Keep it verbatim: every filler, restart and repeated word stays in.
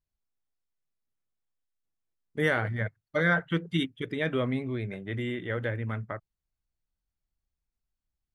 Iya, iya. Soalnya cuti, cutinya dua minggu ini. Jadi ya udah dimanfaat.